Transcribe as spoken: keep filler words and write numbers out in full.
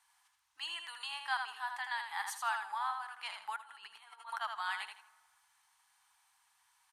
މިއީ ދުނިޔޭގައި މިހާތަނާ ހައިސްފައި ނުވާވަރުގެ ބޮޑު ބިންހެލުމަކަށް ވާނެ